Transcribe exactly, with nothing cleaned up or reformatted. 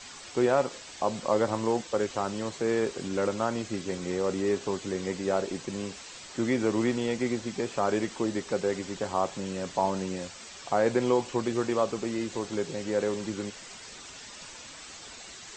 तो यार, अब अगर हम लोग परेशानियों से लड़ना नहीं सीखेंगे और ये सोच लेंगे कि यार इतनी, क्योंकि ज़रूरी नहीं है कि किसी के शारीरिक कोई दिक्कत है, किसी के हाथ नहीं है, पाँव नहीं है। आए दिन लोग छोटी छोटी बातों पे यही सोच लेते हैं कि अरे उनकी